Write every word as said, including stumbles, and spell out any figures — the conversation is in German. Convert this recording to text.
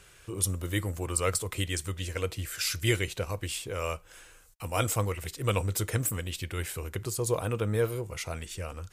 so eine Bewegung, wo du sagst, okay, die ist wirklich relativ schwierig, da habe ich äh, am Anfang oder vielleicht immer noch mit zu kämpfen, wenn ich die durchführe. Gibt es da so ein oder mehrere? Wahrscheinlich ja, ne?